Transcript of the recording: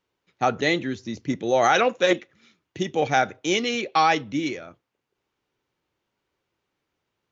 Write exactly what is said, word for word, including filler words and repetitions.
how dangerous these people are. I don't think people have any idea